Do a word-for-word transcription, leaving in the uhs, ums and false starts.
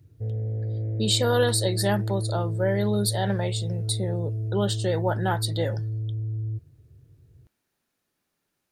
He showed us examples of very loose animation to illustrate what not to do.